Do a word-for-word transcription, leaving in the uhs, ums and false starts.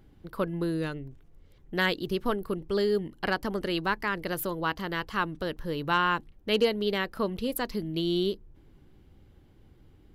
คนเมืองนายอิทธิพลคุณปลื้มรัฐมนตรีว่าการกระทรวงวัฒนธรรมเปิดเผยว่าในเดือนมีนาคมที่จะถึงนี้